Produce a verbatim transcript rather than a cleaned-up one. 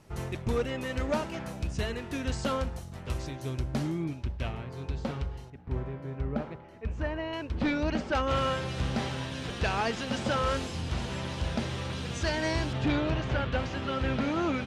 They put him in a rocket and sent him to the sun. Duck lives on the moon but dies on the sun. They put him in a rocket and sent him to the sun, but dies in the sun. And sent him to the sun. Duck lives on the moon.